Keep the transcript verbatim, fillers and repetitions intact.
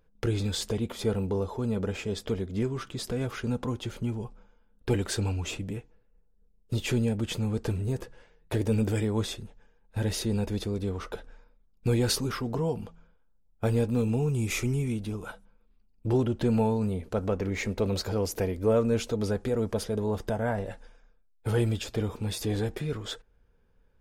— произнес старик в сером балахоне, обращаясь то ли к девушке, стоявшей напротив него, то ли к самому себе. «Ничего необычного в этом нет, когда на дворе осень», — рассеянно ответила девушка. «Но я слышу гром, а ни одной молнии еще не видела». «Будут и молнии», — подбадривающим тоном сказал старик. «Главное, чтобы за первой последовала вторая. Во имя четырех мастей Запирус».